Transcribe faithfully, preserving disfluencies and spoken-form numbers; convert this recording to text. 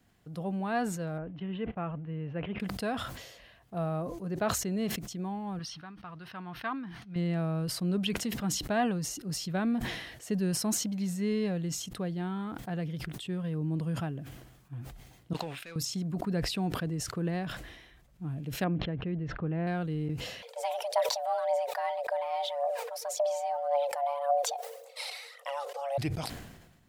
drômoise, euh, dirigée par des agriculteurs. Euh, au départ, c'est né effectivement le CIVAM par de ferme en ferme, mais euh, son objectif principal au, au CIVAM, c'est de sensibiliser les citoyens à l'agriculture et au monde rural. Donc on fait aussi beaucoup d'actions auprès des scolaires, ouais, les fermes qui accueillent des scolaires, les... les agriculteurs qui vont dans les écoles, les collèges, pour sensibiliser au monde agricole et à leur métier. Alors pour le départ